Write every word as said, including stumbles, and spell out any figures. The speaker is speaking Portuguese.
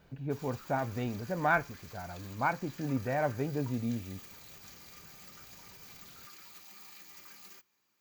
Tem que reforçar vendas. É marketing, cara. Marketing lidera, vendas dirigem.